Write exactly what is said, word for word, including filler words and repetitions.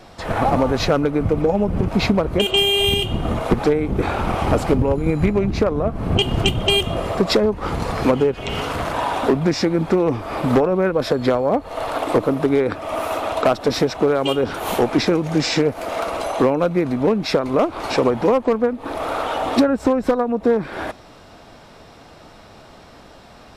আমাদের সামনে কিন্তু মোহাম্মদপুর কৃষি মার্কেট, এটাই আজকে ব্লগিং এ দিব ইনশাল্লাহ। তো যাই হোক, আমাদের উদ্দেশ্য কিন্তু বড় ভাইয়ের বাসায় যাওয়া, ওখান থেকে কাজটা শেষ করে আমাদের অফিসের উদ্দেশ্যে রওনা দিয়ে দিব ইনশাল্লাহ। সবাই দোয়া করবেন যেন সহি সালামতে